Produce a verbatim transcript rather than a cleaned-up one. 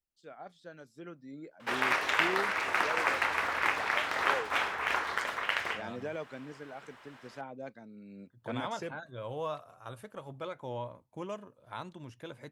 قفشه نزله دقيقه دقيقتين يعني ده لو كان نزل اخر تلت ساعه ده كان كان كان عمل كسب. حاجه. هو على فكره خد بالك، هو كولر عنده مشكله في حته